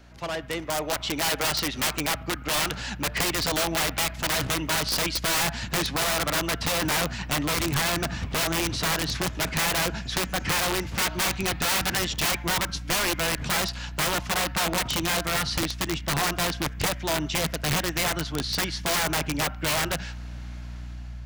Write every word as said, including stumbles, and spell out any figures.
Followed then by Watching Over Us, who's mucking up good ground. Makita's a long way back, followed then by Ceasefire, who's well out of it on the turn though, and leading home down the inside is Swift Mikado. Swift Mikado in front, making a dive, and there's Jake Roberts very, very close. They were followed by Watching Over Us, who's finished behind those with Teflon Jeff. At the head of the others was Ceasefire, making up ground.